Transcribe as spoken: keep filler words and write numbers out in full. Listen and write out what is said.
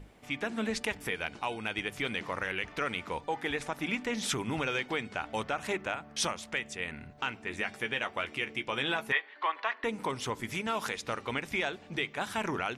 citándoles que accedan a una dirección de correo electrónico o que les faciliten su número de cuenta o tarjeta, sospechen. Antes de acceder a cualquier tipo de enlace, contacten con su oficina o gestor comercial de Caja Rural